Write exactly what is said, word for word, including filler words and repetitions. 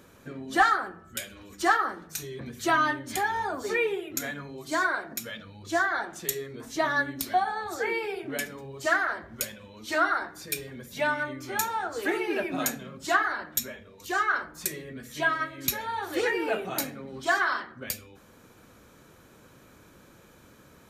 John, John, John Turley, Reynolds, John, Reynolds, John, Timothy, John Turley, Reynolds, John, Reynolds, John, Timothy, John Turley, John, Reynolds, John, Timothy, John Turley, Reynolds, John, Reynolds.